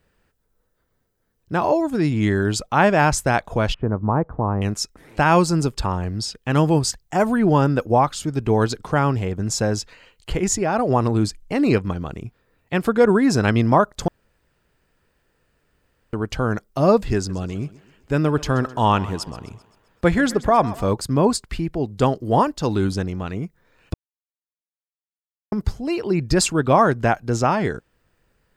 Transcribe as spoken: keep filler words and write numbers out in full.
Now, over the years, I've asked that question of my clients thousands of times, and almost everyone that walks through the doors at Crown Haven says, Casey, I don't want to lose any of my money. And for good reason. I mean, Mark Twain, the return of his money than the return on his money. But here's the problem, folks. Most people don't want to lose any money, but completely disregard that desire.